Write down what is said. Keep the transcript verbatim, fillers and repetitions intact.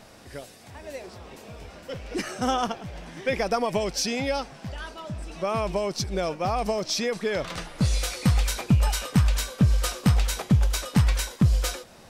Ai, meu Deus. Vem cá, dá uma voltinha. Dá uma voltinha. Dá uma voltinha. Não, dá uma voltinha, porque...